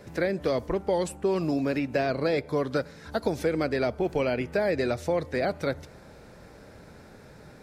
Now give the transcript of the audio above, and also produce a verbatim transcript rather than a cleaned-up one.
Trento ha proposto numeri da record, a conferma della popolarità e della forte attrattività